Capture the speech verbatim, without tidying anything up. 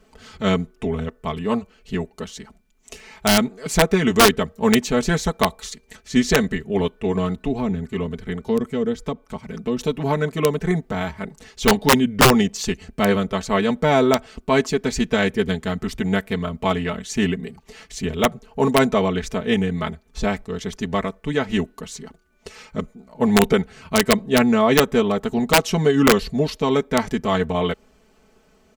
Ö, tulee paljon hiukkasia. Ää, säteilyvöitä on itse asiassa kaksi. Sisempi ulottuu noin tuhannen kilometrin korkeudesta kaksitoista tuhatta kilometrin päähän. Se on kuin donitsi päivän tasaajan päällä, paitsi että sitä ei tietenkään pysty näkemään paljain silmin. Siellä on vain tavallista enemmän sähköisesti varattuja hiukkasia. On muuten aika jännää ajatella, että kun katsomme ylös mustalle tähtitaivaalle,